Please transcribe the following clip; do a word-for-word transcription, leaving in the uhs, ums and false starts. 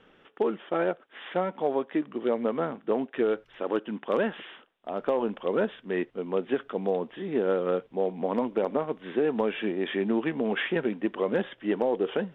Pas le faire sans convoquer le gouvernement. Donc, euh, ça va être une promesse. Encore une promesse, mais euh, m'a dire, comme on dit, euh, mon, mon oncle Bernard disait, moi, j'ai, j'ai nourri mon chien avec des promesses, puis il est mort de faim.